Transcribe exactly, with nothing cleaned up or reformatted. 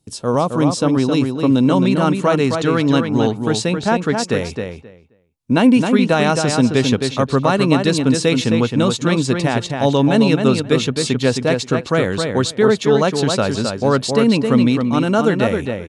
are offering some relief from the no meat on Fridays during Lent rule for Saint Patrick's Day. ninety-three diocesan bishops are providing a dispensation with no strings attached, although many of those bishops suggest extra prayers or spiritual exercises or abstaining from meat on another day.